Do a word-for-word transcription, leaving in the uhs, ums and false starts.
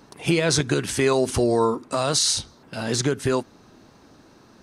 He has a good feel for us. Uh, he's a good feel